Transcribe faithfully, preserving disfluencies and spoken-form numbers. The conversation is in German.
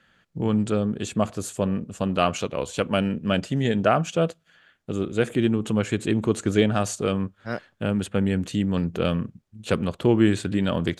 Und, ähm, ich mache das von von Darmstadt aus. Ich habe mein mein Team hier in Darmstadt. Also, Sefki, den du zum Beispiel jetzt eben kurz gesehen hast, ähm, Ja. ähm, ist bei mir im Team und, ähm, ich habe noch Tobi, Selina und Viktor.